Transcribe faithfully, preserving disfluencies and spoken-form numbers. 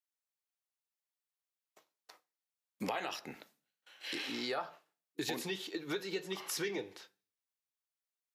Weihnachten. Ja. Ist jetzt nicht, wird sich jetzt nicht zwingend